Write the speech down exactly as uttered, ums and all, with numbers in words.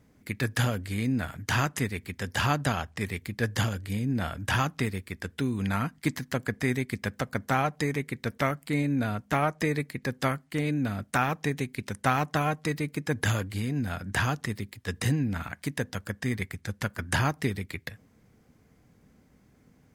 kit ध गेना धा तेरे किट धा धा तेरे किट ध गेना धा तेरे किट तू ना किट तक तेरे किट तक ता तेरे किट ता केना ता तेरे किट ता केना ता तेरे किट ता ता तेरे किट ध गेना धा तेरे किट धिन्ना किट तक तेरे किट तक धा तेरे किट